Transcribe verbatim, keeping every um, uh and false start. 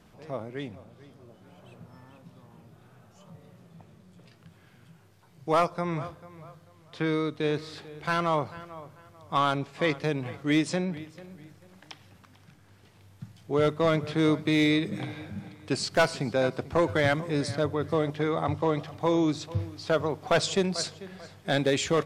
Tahrim. Welcome to this panel on Faith and Reason. We're going to be discussing, the, the program is that we're going to, I'm going to pose several questions and a short